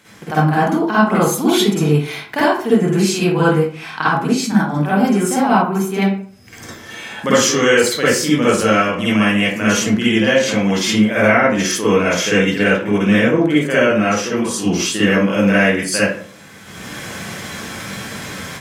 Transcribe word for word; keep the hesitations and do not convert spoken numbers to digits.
В этом году опрос слушателей, как в предыдущие годы. Обычно он проводился в августе. Большое спасибо за внимание к нашим передачам. Очень рады, что наша литературная рубрика нашим слушателям нравится.